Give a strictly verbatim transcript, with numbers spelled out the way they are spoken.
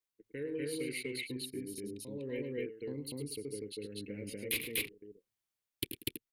A fairly social species, tolerated with constant cyclics during gas phase.